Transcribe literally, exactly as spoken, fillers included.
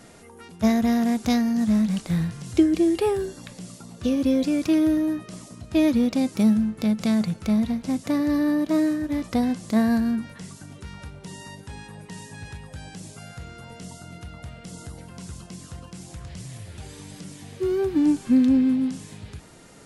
Da da da da da da. Do do do. Do do do do. Do do do do. Da da da da da da da da da. Mm-hmm.